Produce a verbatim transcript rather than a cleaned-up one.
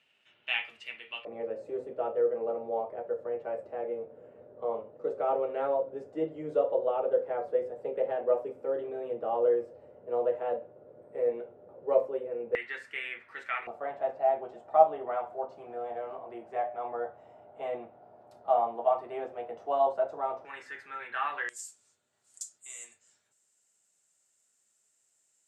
back of the Tampa Bay Buccaneers. I seriously thought they were going to let him walk after franchise tagging um, Chris Godwin. Now, this did use up a lot of their cap space. I think they had roughly thirty million dollars, and all they had in roughly, and they just gave Chris Godwin a franchise tag, which is probably around fourteen million dollars. I don't know the exact number. And um, Lavonte Davis making twelve, so that's around twenty-six million dollars.